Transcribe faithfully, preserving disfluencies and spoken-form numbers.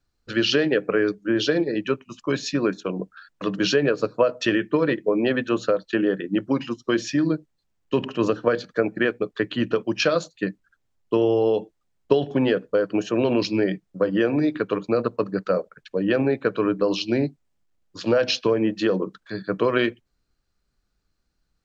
Движение, продвижение идет людской силой все равно. Продвижение, захват территорий, он не ведется артиллерией. Не будет людской силы, тот, кто захватит конкретно какие-то участки, то толку нет. Поэтому все равно нужны военные, которых надо подготавливать. Военные, которые должны знать, что они делают, которые